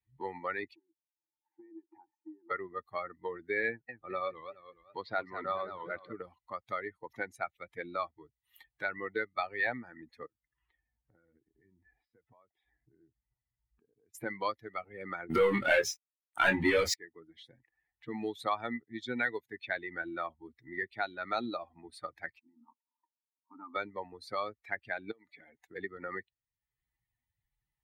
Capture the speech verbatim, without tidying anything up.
به عنوان اینکه بر او به کار برده، حالا مسلمان‌ها در طول تاریخ گفتن صفوت الله بود. در مورد بقیه هم همینطور. این صفات استنباط بقیه مردم از انبیاست که گذاشتن. چون موسی هم هیچ نگفته کلیم الله بود، میگه کلم الله موسی تکلیما. خداوند با موسی تکلم کرد ولی به نام